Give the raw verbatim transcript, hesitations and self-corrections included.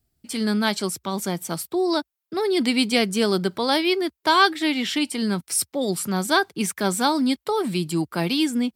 решительно начал сползать со стула, но, не доведя дело до половины, также решительно всполз назад и сказал не то в виде укоризны,